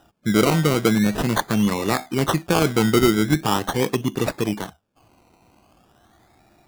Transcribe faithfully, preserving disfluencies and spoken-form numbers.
Durante la dominazione spagnola la città ebbe un periodo di pace e di prosperità.